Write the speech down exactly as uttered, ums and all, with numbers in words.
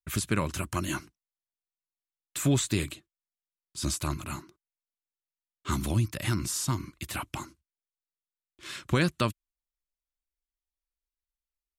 för spiraltrappan igen. Två steg, sen stannade han. Han var inte ensam i trappan. På ett av